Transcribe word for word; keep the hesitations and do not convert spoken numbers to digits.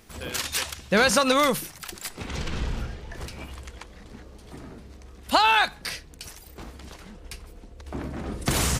The rest on the roof. Fuck!